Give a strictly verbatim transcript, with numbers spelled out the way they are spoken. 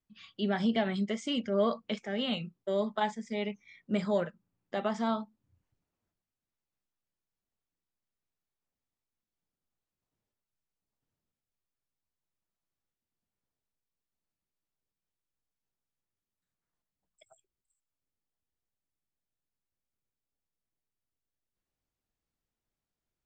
Y mágicamente sí, todo está bien, todo pasa a ser mejor. ¿Te ha pasado?